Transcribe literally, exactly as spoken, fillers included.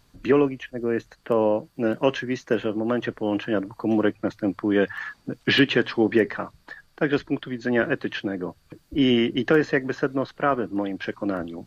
biologicznego jest to oczywiste, że w momencie połączenia dwóch komórek następuje życie człowieka, także z punktu widzenia etycznego. I, i to jest jakby sedno sprawy w moim przekonaniu.